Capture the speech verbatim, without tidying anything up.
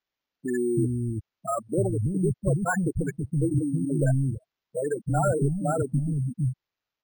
to uh, build a traditional practice that is completely new. Right? It's not a, it's not a